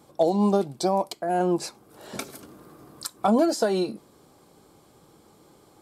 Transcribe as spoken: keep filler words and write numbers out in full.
on the dock, and I'm going to say